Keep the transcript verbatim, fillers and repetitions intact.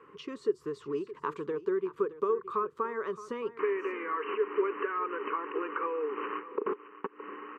Massachusetts this week after their thirty-foot boat caught fire and sank. Mayday, our ship went down in Tarpaulin Cove.